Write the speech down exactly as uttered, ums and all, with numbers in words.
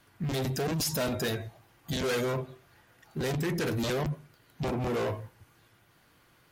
Meditó un instante, y luego, lenta y tardío, murmuró: